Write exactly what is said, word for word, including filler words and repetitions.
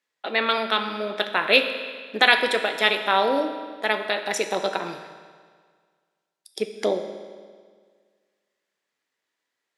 Kalau memang kamu tertarik, ntar aku coba cari tahu, ntar aku kasih tahu ke kamu. Gitu.